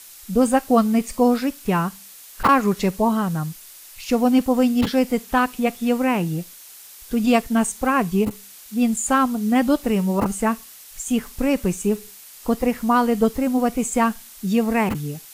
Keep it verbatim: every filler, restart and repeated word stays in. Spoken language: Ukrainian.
до законницького життя, кажучи поганам, що вони повинні жити так, як євреї, тоді як насправді він сам не дотримувався всіх приписів, котрих мали дотримуватися євреї.